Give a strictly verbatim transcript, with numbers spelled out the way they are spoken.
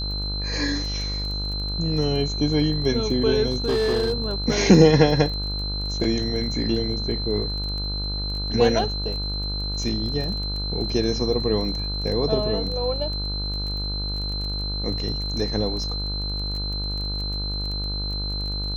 No, es que soy invencible no en este ser, juego. No puede ser. Soy invencible en este juego. Bueno, ¿ganaste? Sí, ya. ¿O quieres otra pregunta? Te hago otra A pregunta. Ver, una. Ok, déjala busco.